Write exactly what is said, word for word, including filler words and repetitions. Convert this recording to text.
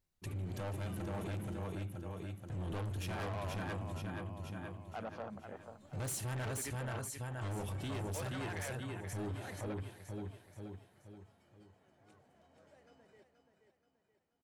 التكنيك بتاعه فاهم، فده هو فاهم، فده هو ايه فده هو ايه الموضوع متشعب متشعب متشعب متشعب. انا فاهم بس فانا بس فانا بس فانا هو خطير خطير خطير حول حول حول حول